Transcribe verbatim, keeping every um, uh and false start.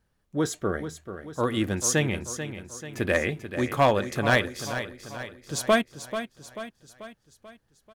whispering, whispering or even or singing. Even singing. Today, Today, we call it tinnitus. Despite, despite, despite, despite, despite, despite, despite